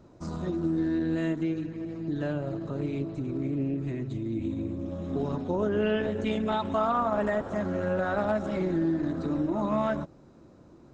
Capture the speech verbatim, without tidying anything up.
الذي لاقيت منهجي وقلت مقالة لا زلت